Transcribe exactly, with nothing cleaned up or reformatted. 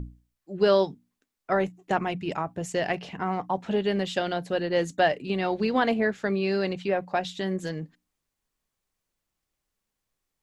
will, or that might be opposite. I can't, I'll put it in the show notes what it is, but you know, we want to hear from you. And if you have questions and